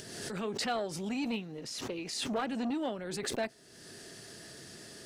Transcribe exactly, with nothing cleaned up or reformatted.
hotels leaving this space? Why do the new owners expect